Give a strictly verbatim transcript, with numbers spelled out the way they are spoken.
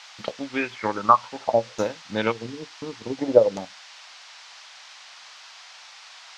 Trouvés sur le marché français, mais leur nom change régulièrement.